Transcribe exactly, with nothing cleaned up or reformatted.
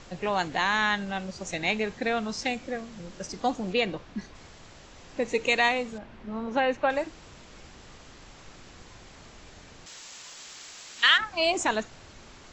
Jean-Claude Van Damme, Arnold Schwarzenegger, creo, no sé, creo, te estoy confundiendo. Pensé que era esa, ¿no, no sabes cuál es? Ah, esa, la